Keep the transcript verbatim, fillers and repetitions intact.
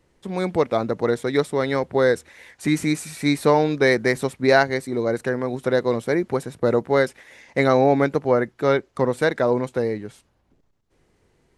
Es muy importante, por eso yo sueño, pues, sí, sí, sí, sí, son de, de esos viajes y lugares que a mí me gustaría conocer y pues espero, pues, en algún momento poder co- conocer cada uno de ellos.